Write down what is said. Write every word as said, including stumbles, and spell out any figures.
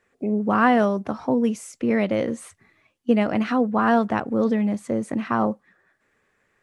wild the Holy Spirit is, you know, and how wild that wilderness is, and how